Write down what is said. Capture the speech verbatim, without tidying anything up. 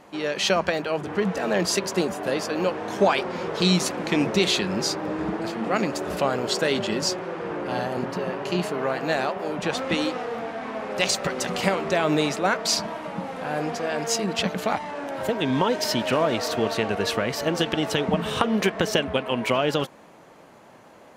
The uh, sharp end of the grid, down there in sixteenth today, so not quite his conditions as we run into the final stages. And uh, Kiefer right now will just be desperate to count down these laps and, uh, and see the checkered flag. I think we might see dries towards the end of this race. Enzo Benito one hundred percent went on dries. I was